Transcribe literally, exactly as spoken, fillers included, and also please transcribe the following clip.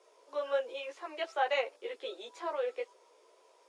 조금은 이 삼겹살에 이렇게 이 차로 이렇게